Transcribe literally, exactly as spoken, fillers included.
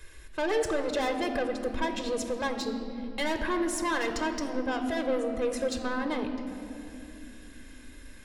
Farlene's going to drive Vic over to the Partridges for luncheon, and I promised Swan I'd talk to him about favors and things for tomorrow night.